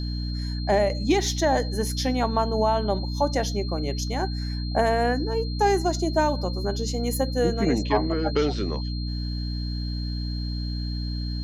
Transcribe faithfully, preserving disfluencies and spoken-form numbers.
Jeszcze ze skrzynią manualną, chociaż niekoniecznie. No i to jest właśnie to auto, to znaczy się niestety... No, jest benzyną.